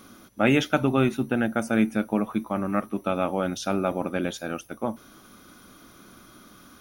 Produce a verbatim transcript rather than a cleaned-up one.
Bai eskatuko dizute nekazaritza ekologikoan onartuta dagoen salda bordelesa erosteko?